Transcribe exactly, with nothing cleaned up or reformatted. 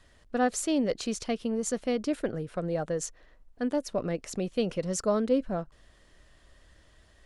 But I've seen that she's taking this affair differently from the others, and that's what makes me think it has gone deeper.